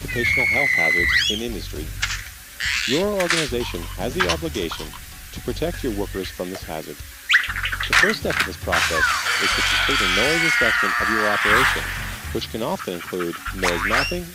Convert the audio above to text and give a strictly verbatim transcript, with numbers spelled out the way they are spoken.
occupational health hazards in industry. Your organization has the obligation to protect your workers from this hazard. The first step in this process is to complete a noise assessment of your operation, which can often include noise mapping